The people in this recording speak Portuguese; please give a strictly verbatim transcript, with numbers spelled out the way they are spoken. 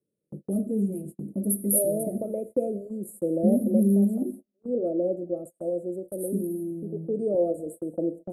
Quanta gente, quantas pessoas, é, né? Como é que é isso, né? Uhum. Como é que tá essa fila, né, de doação? Às vezes eu também Sim. fico curiosa, assim, como que tá